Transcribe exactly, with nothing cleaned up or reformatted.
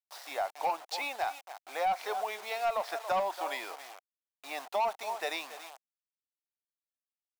con China le hace muy bien a los Estados Unidos. Y en todo este interín,